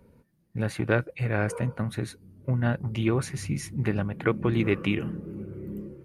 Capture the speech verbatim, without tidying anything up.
La ciudad era hasta entonces una diócesis de la metrópoli de Tiro.